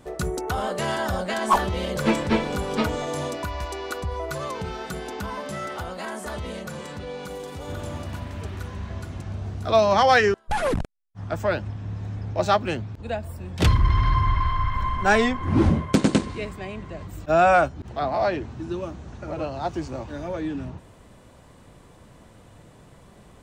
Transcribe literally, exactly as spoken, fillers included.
Oga, Oga Zabinu. Oga Zabinu. Hello, how are you? My friend, what's happening? Good afternoon. Naim? Yes, Naim that. Ah, uh, wow, how are you? He's the one. Well done, artist now. Yeah, how are you now?